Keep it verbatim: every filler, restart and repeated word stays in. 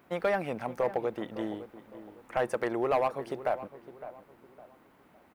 นี่ก็ยังเห็นทำตัวปกติดีใครจะไปรู้เราว่าเขาคิดแบบ